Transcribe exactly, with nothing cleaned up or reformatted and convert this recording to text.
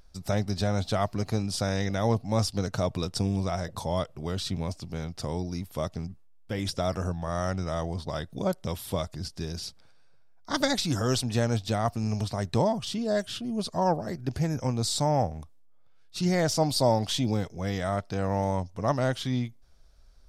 Thank the Janis Joplin couldn't sing. And that was, must have been a couple of tunes I had caught where she must have been totally fucking based out of her mind. And I was like, what the fuck is this? I've actually heard some Janis Joplin and was like, dog, she actually was all right depending on the song. She had some songs she went way out there on, but I'm actually